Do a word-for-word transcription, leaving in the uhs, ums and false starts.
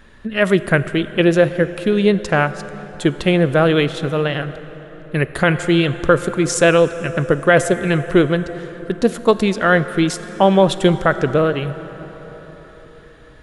In every country, it is a Herculean task to obtain a valuation of the land. In a country imperfectly settled and progressive in improvement, the difficulties are increased almost to impracticability.